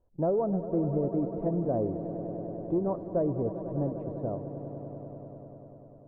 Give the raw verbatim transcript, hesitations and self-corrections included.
No one has been here these ten days. Do not stay here to torment yourself.